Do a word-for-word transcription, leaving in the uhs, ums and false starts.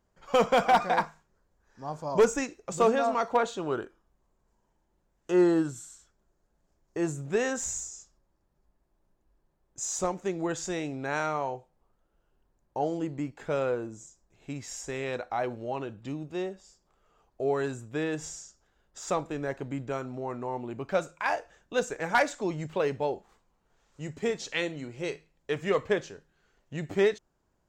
Okay. My fault. But see, so but here's not- my question with it. Is, is this something we're seeing now only because he said, I want to do this? Or is this something that could be done more normally? Because, I listen, in high school, you play both. You pitch and you hit. If you're a pitcher, you pitch